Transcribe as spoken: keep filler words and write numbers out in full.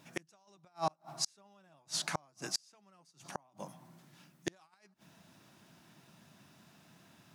It's all about someone else caused it, someone else's problem.